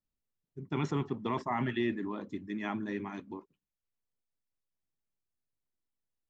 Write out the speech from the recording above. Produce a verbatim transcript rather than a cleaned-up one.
انت مثلا في الدراسة عامل ايه دلوقتي؟ الدنيا عاملة ايه معاك برضه؟